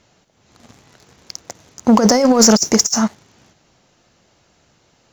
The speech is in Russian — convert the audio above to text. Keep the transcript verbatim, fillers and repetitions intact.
угадай возраст певца